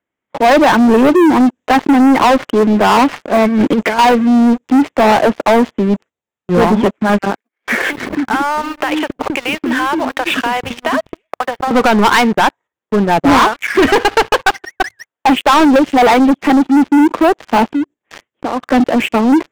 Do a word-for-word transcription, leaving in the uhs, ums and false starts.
Freude am Leben und dass man nie aufgeben darf, ähm, egal wie düster es aussieht, ja. würde ich jetzt mal sagen. Ähm, da ich das Buch gelesen habe, unterschreibe ich das. Und das war sogar nur ein Satz. Wunderbar. Ja. Erstaunlich, weil eigentlich kann ich mich nie kurz fassen. Ich war auch ganz erstaunt.